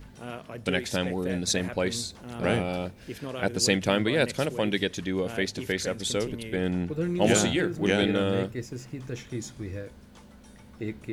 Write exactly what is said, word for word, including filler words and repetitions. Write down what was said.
Uh, the next time we're in the same place uh, right. uh, at the same time. But yeah, it's kind of fun to get to do a face-to-face episode. It's been almost yeah. a year. Would have yeah. been. Uh,